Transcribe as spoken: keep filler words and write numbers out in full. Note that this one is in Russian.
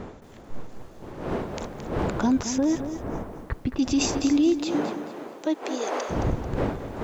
концерт к пятидесятилетию победы